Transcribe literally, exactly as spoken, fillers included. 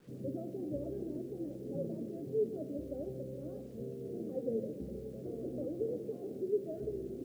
There's also water and ice on that part back there too, so if you're soaked, it's not dehydrated. So we're going to try to do dirty.